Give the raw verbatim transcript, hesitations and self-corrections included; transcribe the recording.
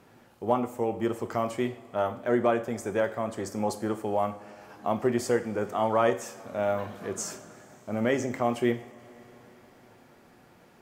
a wonderful, beautiful country. Um, everybody thinks that their country is the most beautiful one. I'm pretty certain that I'm right. Uh, it's an amazing country.